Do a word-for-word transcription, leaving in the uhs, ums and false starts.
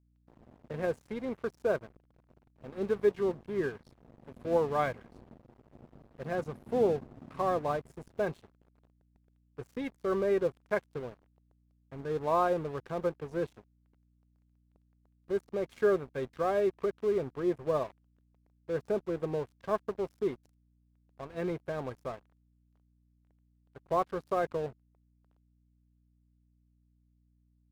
It has seating for seven, and individual gears for four riders. It has a full car-like suspension. The seats are made of Textilin, and they lie in the recumbent position. This makes sure that they dry quickly and breathe well. They're simply the most comfortable seats on any family cycle. The Quattrocycle